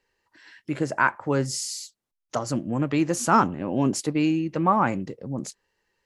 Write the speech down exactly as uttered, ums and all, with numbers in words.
because Aquas doesn't want to be the sun. It wants to be the mind. It wants